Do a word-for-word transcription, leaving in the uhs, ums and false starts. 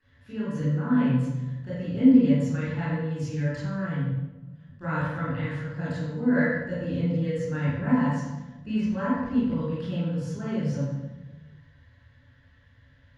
fields and mines that the Indians might have an easier time. Brought from Africa to work that the Indians might rest, these black people became the slaves of